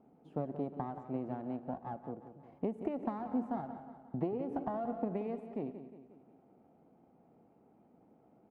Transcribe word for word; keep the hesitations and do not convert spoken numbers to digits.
ईश्वर के पास ले जाने को आतुर थे। इसके साथ ही साथ देश और प्रदेश के